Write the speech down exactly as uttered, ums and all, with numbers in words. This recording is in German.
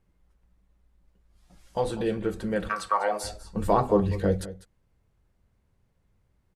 Außerdem dürfte mehr Transparenz und Verantwortlichkeit